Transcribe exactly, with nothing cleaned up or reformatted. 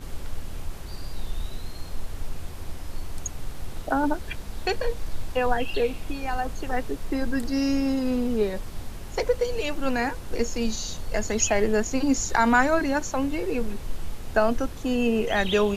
Aham. Eu achei que ela tivesse sido de... Sempre tem livro, né? Esses, essas séries assim, a maioria são de livro. Tanto que é, The